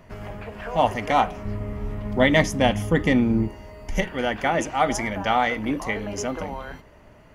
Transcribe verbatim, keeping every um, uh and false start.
Oh, thank God. Right next to that frickin' pit where that guy's obviously gonna die and mutate into something.